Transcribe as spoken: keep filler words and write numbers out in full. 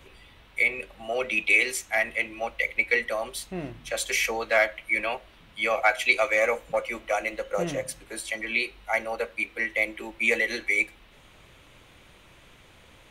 in more details and in more technical terms, hmm. just to show that, you know, you're actually aware of what you've done in the projects, hmm. because generally I know that people tend to be a little vague.